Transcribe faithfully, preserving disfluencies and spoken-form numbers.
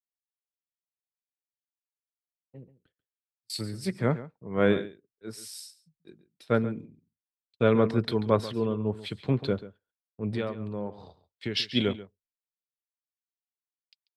Bist du dir sicher? Weil es äh, trennen Real Madrid und Barcelona nur vier Punkte und die haben noch vier Spiele.